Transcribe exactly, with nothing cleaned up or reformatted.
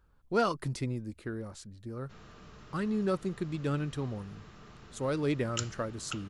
Well, continued the curiosity dealer, I knew nothing could be done until morning, so I lay down and tried to sleep.